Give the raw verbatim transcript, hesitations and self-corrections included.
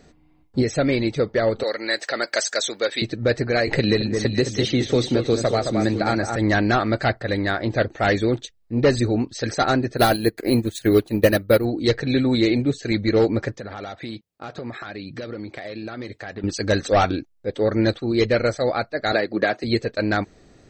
የሰሜን ኢትዮጵያው ጦርነት ከመቀስቀሱ በፊት በትግራይ ክልል ስድስት ሺህ ሦስት መቶ ሰባ ስምንት አነስተኛና መካከለኛ ኢንተርፕራይዞች እንደዚሁም ስልሳ አንድ ትላልቅ ኢንዱስትሪዎች እንደነበሩ የክልሉ የኢንዱስትሪ ቢሮ ምክትል ኃላፊ አቶ መሐሪ ገብረ ሚካኤል ለአሜሪካ ድምጽ ገልጸዋል። በጦርነቱ የደረሰው አጠቃላይ ጉዳት እየተጠና